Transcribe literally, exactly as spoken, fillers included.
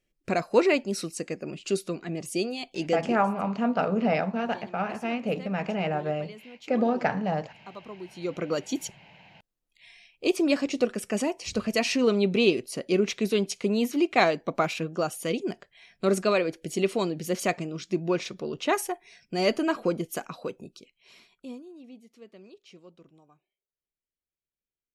Прохожие отнесутся к этому с чувством омерзения и Tại cái ông ông thám tử thì ông có tại phá phán thiệt, nhưng mà cái này là về cái bối cảnh là А попробуйте ее проглотить. Этим я хочу только сказать, что хотя шилом не бреются и ручкой зонтика не извлекают попавших в глаз соринок, но разговаривать по телефону безо всякой нужды больше получаса, на это находятся охотники. И они не видят в этом ничего дурного.